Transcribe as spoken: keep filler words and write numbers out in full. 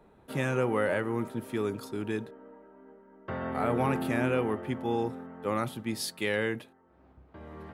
Canada where everyone can feel included. I want a Canada where people don't have to be scared